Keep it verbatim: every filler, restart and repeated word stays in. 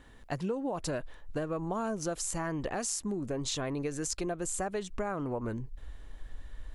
At low water, there were miles of sand as smooth and shining as the skin of a savage brown woman.